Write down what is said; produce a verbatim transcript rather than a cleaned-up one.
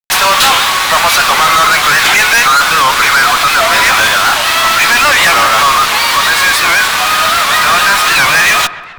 Vamos a tomarnos la correspondiente. Ahora tengo primero botón en medio. Primero y ya. Con ese se ve. Te bajas en el medio.